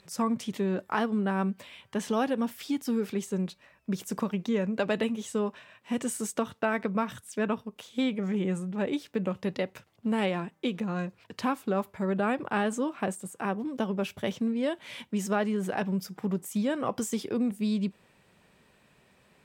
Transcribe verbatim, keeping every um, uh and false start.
Songtitel, Albumnamen, dass Leute immer viel zu höflich sind, mich zu korrigieren. Dabei denke ich so, hättest du es doch da gemacht, es wäre doch okay gewesen, weil ich bin doch der Depp. Naja, egal. Tough Love Paradigm, also heißt das Album, darüber sprechen wir, wie es war, dieses Album zu produzieren, ob es sich irgendwie die